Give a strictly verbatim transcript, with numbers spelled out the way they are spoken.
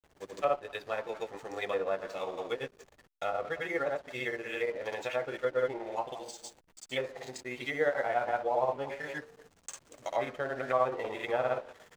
What's up? It's Michael from Lee by the Life Excel with uh, pretty good recipe here today, and it's actually cooking waffles. You guys can see here, I have waffle mixture. Already turned it on and heating up.